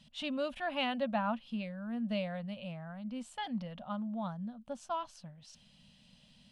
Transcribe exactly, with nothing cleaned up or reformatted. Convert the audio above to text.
She moved her hand about here and there in the air and descended on one of the saucers.